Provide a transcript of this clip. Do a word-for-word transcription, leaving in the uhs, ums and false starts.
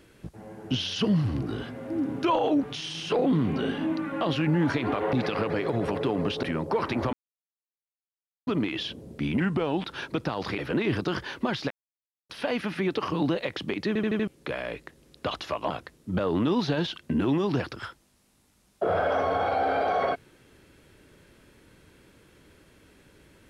Zonde. Doodzonde. Als u nu geen papieter bij Overtoom bestelt, u een korting van mis. Wie nu belt, betaalt zevenennegentig, maar slechts vijfenveertig gulden ex-B T W. Kijk, dat verraak. Bel nul zes nul nul dertig.